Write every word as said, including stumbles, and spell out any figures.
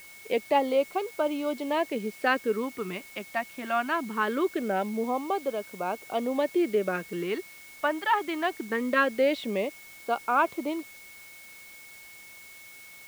एकटा लेखन परियोजनाक हिस्साक रूपमे एकटा खेलौना भालुक नाम मुहम्मद रखबाक अनुमति देबाक लेल पन्द्रह दिनक दण्डादेशमे सँ आठ दिन